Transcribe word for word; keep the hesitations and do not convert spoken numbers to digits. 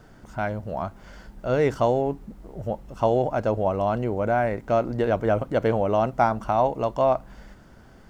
คลายหัวเอ้ยเขาเขาอาจจะหัวร้อนอยู่ก็ได้ก็อย่าอย่าอย่าไปหัวร้อนตามเขาแล้วก็